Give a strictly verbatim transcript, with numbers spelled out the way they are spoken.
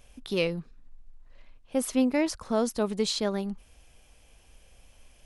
Thank you. His fingers closed over the shilling.